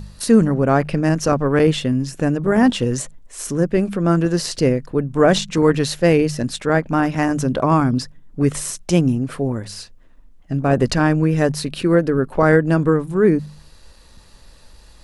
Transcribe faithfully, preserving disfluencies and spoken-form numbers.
Sooner would I commence operations than the branches, slipping from under the stick, would brush George's face and strike my hands and arms with stinging force. And by the time we had secured the required number of roots,